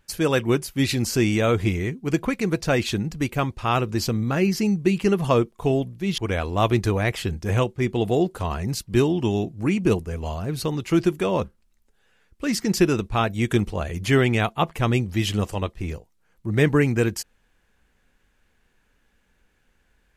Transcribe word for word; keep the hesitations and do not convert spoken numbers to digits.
It's Phil Edwards, Vision C E O here, with a quick invitation to become part of this amazing beacon of hope called Vision. Put our love into action to help people of all kinds build or rebuild their lives on the truth of God. Please consider the part you can play during our upcoming Visionathon appeal, remembering that it's